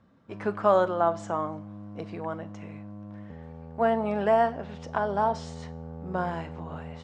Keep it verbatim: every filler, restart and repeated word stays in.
You could call it a love song if you wanted to. When you left, I lost my voice.